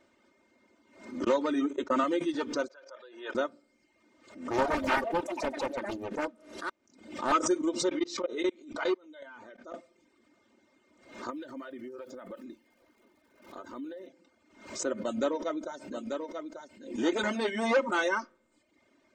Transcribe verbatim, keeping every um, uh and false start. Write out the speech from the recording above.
global economy की जब चर्चा चल रही है, तब ग्लोबल मार्केट की चर्चा चल रही है, तब आर्थिक रूप से विश्व एक इकाई बन गया है, तब हमने हमारी व्यूहरचना बदली और हमने सिर्फ बंदरों का विकास बंदरों का विकास नहीं, लेकिन हमने व्यू ये बनाया